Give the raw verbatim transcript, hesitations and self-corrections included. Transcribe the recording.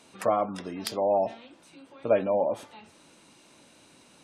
problem with these at all that I know of.